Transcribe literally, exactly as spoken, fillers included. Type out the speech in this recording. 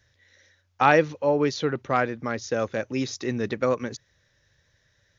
I've always sort of prided myself, at least in the development